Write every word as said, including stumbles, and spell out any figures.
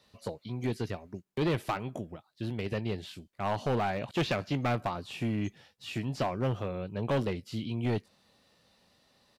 走音乐这条路，有点反骨啦，就是没在念书，然后后来就想尽办法去寻找任何能够累积音乐